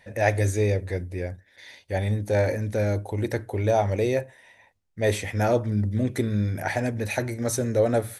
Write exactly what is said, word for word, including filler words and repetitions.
اعجازيه بجد يعني. يعني انت انت كليتك كليه عمليه. ماشي، احنا اه بن- ممكن احيانا بنتحجج مثلا لو انا